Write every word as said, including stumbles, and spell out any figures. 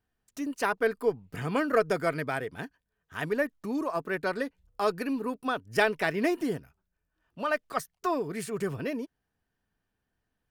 Sistine चापेलको भ्रमण रद्द गर्ने बारेमा हामीलाई टुर अपरेटरले अग्रिम रूपमा जानकारी नै दिएन। मलाई कस्तो रिस उठ्यो भने नि।